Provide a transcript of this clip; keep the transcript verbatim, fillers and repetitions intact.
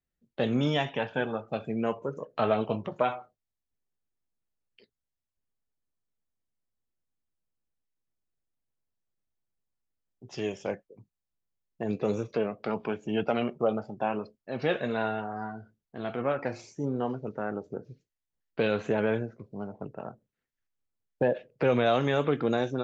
Tenía que hacerlo, o sea, si no, pues hablaban con papá. Sí, exacto. Entonces, pero, pero pues sí, yo también igual me saltaba los... En fin, en la, en la prepa casi no me saltaba los clases, pero sí, había veces que sí me la saltaba. Pero, pero me daba miedo porque una vez